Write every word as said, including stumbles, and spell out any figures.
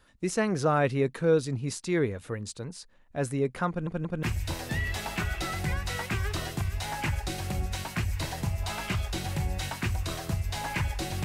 This anxiety occurs in hysteria, for instance, as the accompaniment.